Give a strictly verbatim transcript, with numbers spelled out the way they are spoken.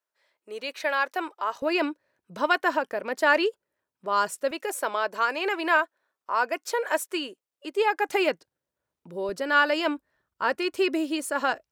निरीक्षणार्थम् आह्वयं भवतः कर्मचारी वास्तविकसमाधानेन विना आगच्छन् अस्ति इति अकथयत्। भोजनालयम् अतिथिभिः सह